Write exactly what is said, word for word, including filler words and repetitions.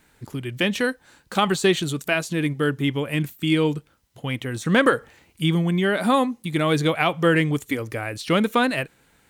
include adventure, conversations with fascinating bird people, and field pointers. Remember, even when you're at home, you can always go out birding with field guides. Join the fun at